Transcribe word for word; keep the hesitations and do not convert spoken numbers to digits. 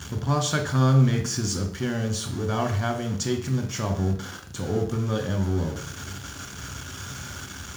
The Pasha Khan makes his appearance without having taken the trouble to open the envelope.